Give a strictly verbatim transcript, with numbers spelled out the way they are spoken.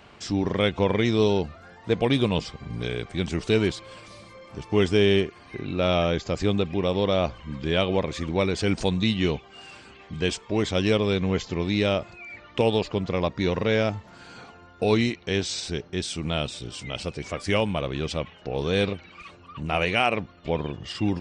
su recorrido de polígonos. Eh, fíjense ustedes, después de la estación depuradora de aguas residuales El Fondillo, después ayer de nuestro día Todos contra la Piorrea, hoy es, es, una, es una satisfacción maravillosa poder navegar por sur